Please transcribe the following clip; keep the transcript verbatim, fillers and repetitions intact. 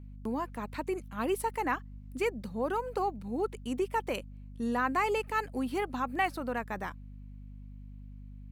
ᱱᱚᱣᱟ ᱠᱟᱛᱷᱟ ᱛᱮᱧ ᱟᱹᱲᱤᱥ ᱟᱠᱟᱱᱟ ᱡᱮ ᱫᱷᱚᱨᱚᱢ ᱫᱚ ᱵᱷᱩᱛ ᱤᱫᱤ ᱠᱟᱛᱮ ᱞᱟᱸᱫᱟᱭ ᱞᱮᱠᱟᱱ ᱩᱭᱦᱟᱹᱨ ᱵᱷᱟᱵᱱᱟᱭ ᱥᱚᱫᱚᱨ ᱟᱠᱟᱫᱟ ᱾